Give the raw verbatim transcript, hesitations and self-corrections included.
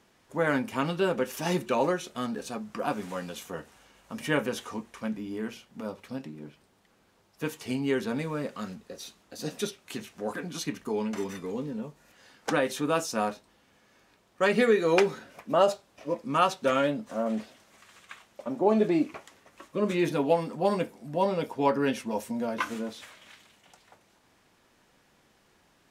We're in Canada, about five dollars, and it's a, I've been wearing this for, I'm sure I've this coat twenty years, well twenty years, fifteen years anyway, and it's, it's it just keeps working, it just keeps going and going and going, you know. Right, so that's that. Right, here we go, mask, mask down, and I'm going to be, going to be using a one, one and a, one and a quarter inch roughing, guys, for this.